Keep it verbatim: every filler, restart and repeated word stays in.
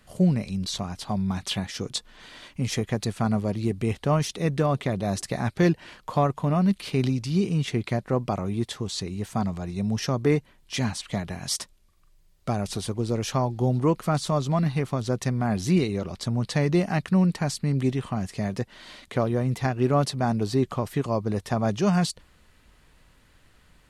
خون این ساعت‌ها مطرح شد. این شرکت فناوری بهداشت ادعا کرده است که اپل کارکنان کلیدی این شرکت را برای توسعه فناوری مشابه جذب کرده است. بر اساس گزارش‌ها، گمرک و سازمان حفاظت مرزی ایالات متحده اکنون تصمیم گیری خواهد کرد که آیا این تغییرات به اندازه کافی قابل توجه است